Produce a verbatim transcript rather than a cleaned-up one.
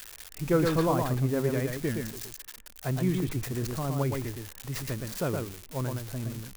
He goes for light on his everyday experiences, and usually considers time wasted and is spent solely on entertainment.